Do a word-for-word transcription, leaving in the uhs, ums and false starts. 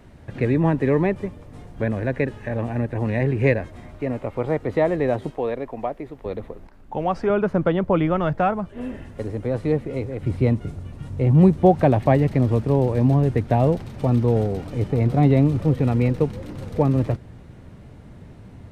La que vimos anteriormente, bueno, es la que a nuestras unidades ligeras y a nuestras fuerzas especiales le da su poder de combate y su poder de fuego. ¿Cómo ha sido el desempeño en polígono de esta arma? El desempeño ha sido eficiente. Es muy poca las fallas que nosotros hemos detectado cuando este, entran ya en funcionamiento, cuando nuestras